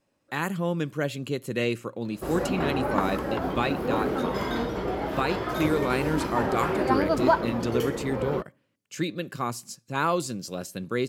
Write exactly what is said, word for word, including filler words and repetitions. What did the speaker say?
At-home impression kit today for only fourteen ninety-five at Byte dot com. Byte clear liners are doctor-directed and delivered to your door. Treatment costs thousands less than braces.